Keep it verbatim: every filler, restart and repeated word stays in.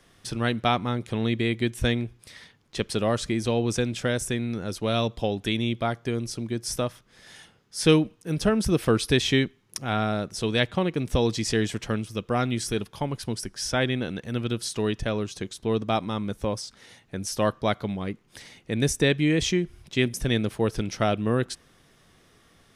And writing Batman can only be a good thing. Chip Zdarsky is always interesting as well. Paul Dini back doing some good stuff. So in terms of the first issue, uh, so the iconic anthology series returns with a brand new slate of comics' most exciting and innovative storytellers to explore the Batman mythos in stark black and white. In this debut issue, James Tynion the fourth and Tradd Moore